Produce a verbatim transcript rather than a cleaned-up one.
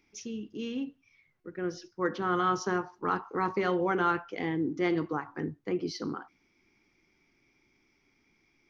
T E. We're going to support Jon Ossoff, Raphael Warnock, and Daniel Blackman. Thank you so much.